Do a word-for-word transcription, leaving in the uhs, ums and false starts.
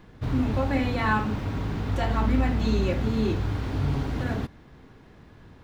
หนูก็พยายามจะทำให้มันดีอะพี่